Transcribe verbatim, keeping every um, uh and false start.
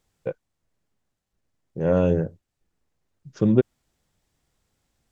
Yani fındık